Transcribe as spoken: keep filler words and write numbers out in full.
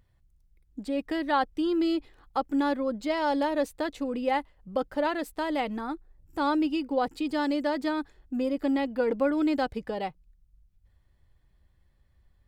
जेकर रातीं में अपना रोजै आह्‌ला रस्ता छोड़ियै बक्खरा रस्ता लैन्नां तां मिगी गोआची जाने दा जां मेरे कन्नै गड़बड़ होने दा फिकर ऐ।